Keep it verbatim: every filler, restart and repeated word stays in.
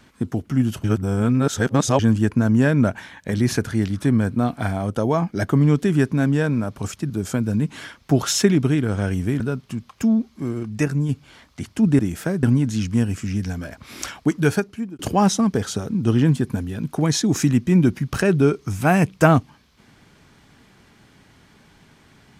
Et pour plus de trois vietnamienne, elle est cette réalité maintenant à Ottawa. La communauté vietnamienne a profité de fin d'année pour célébrer leur arrivée, la date du tout euh, dernier, des tout derniers faits, dernier dis-je bien réfugiés de la mer. Oui, de fait, plus de trois cents personnes d'origine vietnamienne coincées aux Philippines depuis près de vingt ans.